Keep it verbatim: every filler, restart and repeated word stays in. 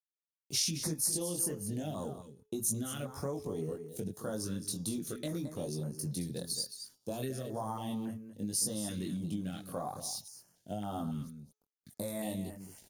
she could still have said, no, it's not appropriate for the president to do, for any president to do this. That is a line in the sand that you do not cross. Um, and